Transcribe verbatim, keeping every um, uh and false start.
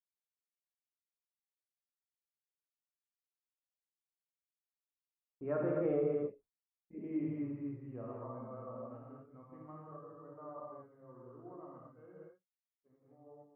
Fíjate que Sí, sí, sí, sí, ya lo pasé, la verdad. Si no estoy mal, creo que fue la B M W o la Mercedes. Tengo